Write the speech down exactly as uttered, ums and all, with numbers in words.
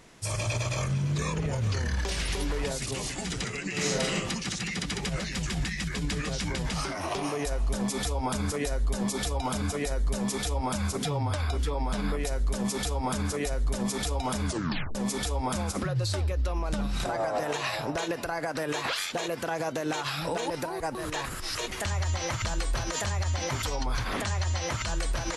Hablando sí que tómalo, trágatela, dale trágatela, dale trágatela, dale trágatela, trágatela, dale dale trágatela, trágatela, dale dale